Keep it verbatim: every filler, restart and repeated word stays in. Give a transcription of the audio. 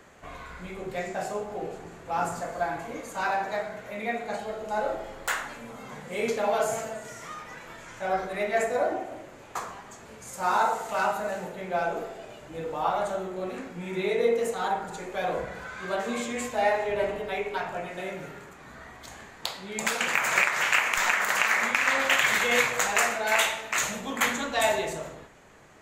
మీకు గంట సోపు క్లాస్ చెప్పడానికి సార్ ఎంత ఎన్ని గంటలు కష్టపడుతున్నారు? Eight hours. కాబట్టి మీరు ఏం చేస్తారు? సార్ క్లాస్ అనేది ముఖ్యం కాదు, మీరు బాగా చదువుకొని మీరు ఏదైతే సార్ ఇప్పుడు చెప్పారో ఇవన్నీ షీట్స్ తయారు చేయడానికి నైట్ నాకు పన్నెండు అయింది. నరేంద్ర ముగ్గురు కూర్చొని తయారు చేశాం.